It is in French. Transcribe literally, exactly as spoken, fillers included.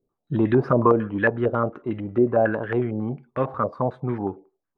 Les deux symboles du labyrinthe et du dédale réunis offrent un sens nouveau.